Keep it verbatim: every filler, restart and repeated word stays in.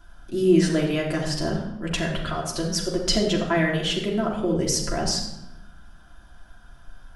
"Ease, Lady Augusta," returned Constance, with a tinge of irony she could not wholly suppress.